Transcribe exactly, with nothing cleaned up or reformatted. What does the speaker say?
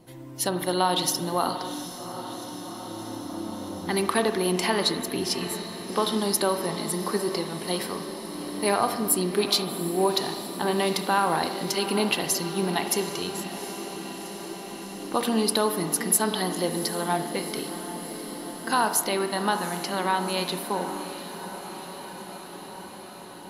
some of the largest in the world. An incredibly intelligent species, the bottlenose dolphin is inquisitive and playful. They are often seen breaching from the water and are known to bow ride and take an interest in human activities. Bottlenose dolphins can sometimes live until around fifty. Calves stay with their mother until around the age of four.